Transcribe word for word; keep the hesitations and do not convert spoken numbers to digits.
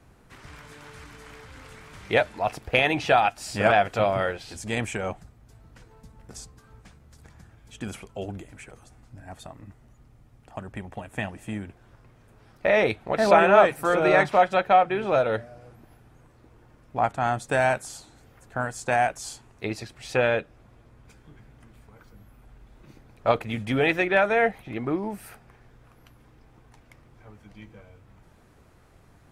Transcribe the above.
Yep, lots of panning shots yep. of avatars. It's a game show. Let's, let's do this with old game shows. Have something. one hundred people playing Family Feud. Hey, why don't you hey, sign up for so, the Xbox dot com newsletter? Lifetime stats, current stats. eighty-six percent. Oh, can you do anything down there? Can you move? How was the D-pad?